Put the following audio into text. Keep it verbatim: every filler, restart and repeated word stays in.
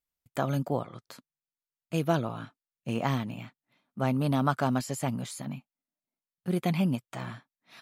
että olen kuollut. Ei valoa, ei ääniä, vain minä makaamassa sängyssäni. Yritän hengittää,